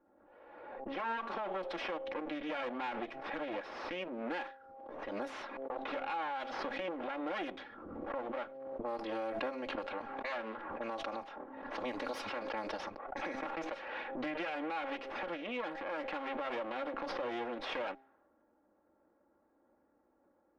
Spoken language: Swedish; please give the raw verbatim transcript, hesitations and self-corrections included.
Jag har gått och köpt en D J I Mavic tre Sinne. Sinnes. Och jag är så himla nöjd. Fråga bara. Vad gör den mycket bättre än, än allt annat? Som inte kostar femtioen tusen. D J I Mavic tre kan vi börja med. Det kostar ju runt tjugoett.